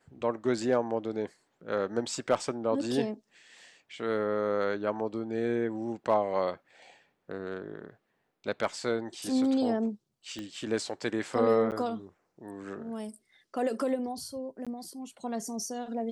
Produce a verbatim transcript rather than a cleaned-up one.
dans le gosier à un moment donné. Euh, même si personne ne leur dit, Ok. je- il y a un moment donné où par euh, euh, la personne qui se Oui, trompe, euh, qui, qui laisse son quand le, quand, téléphone, ou, ou je- ouais. Quand le, quand le mensonge, le mensonge prend l'ascenseur, la